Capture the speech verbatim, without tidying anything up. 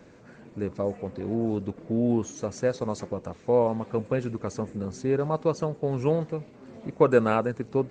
levar o conteúdo, cursos, acesso à nossa plataforma, campanha de educação financeira, uma atuação conjunta e coordenada entre todo,